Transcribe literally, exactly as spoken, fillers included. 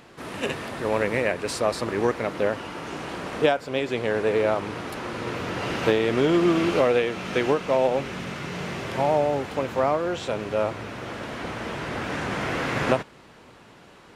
You're wondering, hey, I just saw somebody working up there. Yeah, it's amazing here. They um, they move or they they work all all twenty-four hours and. Uh,